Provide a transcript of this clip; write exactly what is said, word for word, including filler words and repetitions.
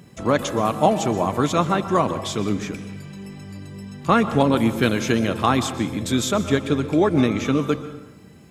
Rexroth also offers a hydraulic solution. High-quality finishing at high speeds is subject to the coordination of the